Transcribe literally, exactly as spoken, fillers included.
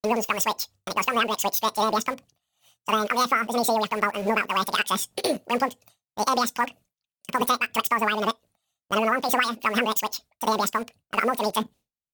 and runs from a switch, and it goes from the handbrake switch straight to the A B S pump. So then on the A four, there's an E C U we have to unbolt and move out the way to get access. We unplugged the A B S plug. I pulled the tape back to expose the wiring a bit. Then I run a long piece of wire from the handbrake switch to the A B S pump. I've got a multimeter